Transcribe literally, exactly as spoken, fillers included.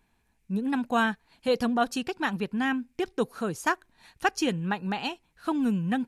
Những năm qua, hệ thống báo chí cách mạng Việt Nam tiếp tục khởi sắc, phát triển mạnh mẽ, không ngừng nâng